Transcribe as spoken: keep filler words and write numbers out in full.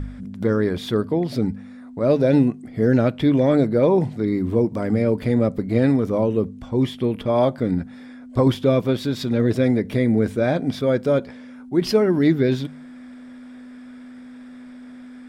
various circles. And, well, then here not too long ago, the vote by mail came up again with all the postal talk and post offices and everything that came with that. And so I thought we'd sort of revisit